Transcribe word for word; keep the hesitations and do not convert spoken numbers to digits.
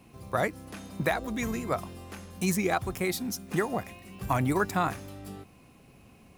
right? That would be Levo. Easy applications your way, on your time.